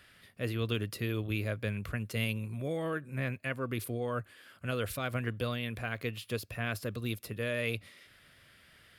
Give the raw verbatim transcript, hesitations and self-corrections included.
As you alluded to, we have been printing more than ever before. Another five hundred billion dollars package just passed, I believe, today.